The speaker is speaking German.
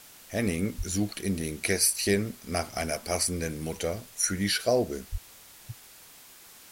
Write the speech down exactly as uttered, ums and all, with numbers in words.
Henning sucht in den Kästchen nach einer passenden Mutter für die Schraube.